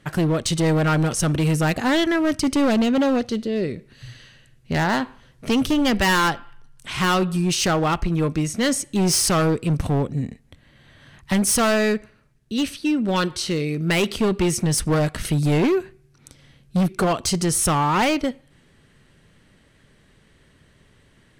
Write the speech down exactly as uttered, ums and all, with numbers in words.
exactly what to do, and I'm not somebody who's like, I don't know what to do. I never know what to do. Yeah. Thinking about how you show up in your business is so important. And so if you want to make your business work for you, you've got to decide